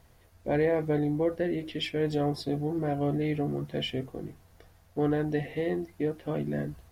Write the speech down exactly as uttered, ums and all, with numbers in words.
برای اولین بار در یک کشور جهان سوم مقالهای را منتشر کنیم، مانند هند یا تایلند